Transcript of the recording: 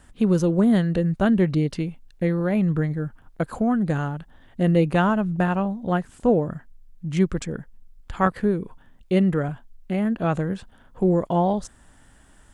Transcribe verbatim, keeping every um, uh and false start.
He was a wind and thunder deity, a rain-bringer, a corn god, and a god of battle like Thor, Jupiter, Tarku, Indra, and others, who were all